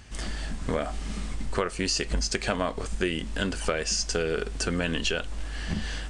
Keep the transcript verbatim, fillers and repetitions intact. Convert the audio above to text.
well, quite a few seconds to come up with the interface to, to manage it.